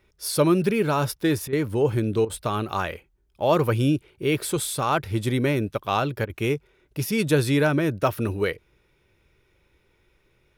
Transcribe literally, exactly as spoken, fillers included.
سمندری راستے سے وہ ہندوستان آئے اور وہیں ایک سو ساٹھ ہجری میں انتقال کر کے کسی جزیرہ میں دفن ہوئے۔